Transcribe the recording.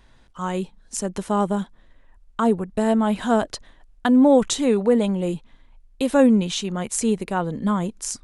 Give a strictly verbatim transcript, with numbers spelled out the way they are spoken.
"Ay," said the father, "I would bear my hurt, and more too, willingly, if only she might see the gallant knights."